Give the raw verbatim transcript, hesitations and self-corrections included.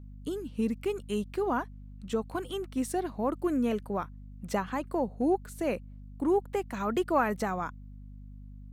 ᱤᱧ ᱦᱤᱨᱠᱟᱹᱧ ᱟᱹᱭᱠᱟᱹᱣᱟ ᱡᱚᱠᱷᱚᱱ ᱤᱧ ᱠᱤᱥᱟᱹᱬ ᱦᱚᱲ ᱠᱚᱧ ᱧᱮᱞ ᱠᱚᱣᱟ ᱡᱟᱦᱟᱸᱭ ᱠᱚ ᱦᱩᱠ ᱥᱮ ᱠᱨᱩᱠ ᱛᱮ ᱠᱟᱹᱣᱰᱤ ᱠᱚ ᱟᱨᱡᱟᱣᱟ ᱾